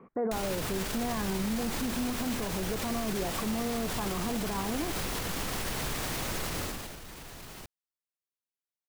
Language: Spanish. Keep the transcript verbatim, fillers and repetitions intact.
pero a veces me dan muchísimos antojos de panadería, como de pan hojaldrado.